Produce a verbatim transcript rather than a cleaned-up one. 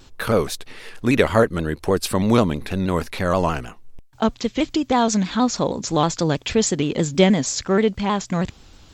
coast. Lita Hartman reports from Wilmington, North Carolina. Up to fifty thousand households lost electricity as Dennis skirted past North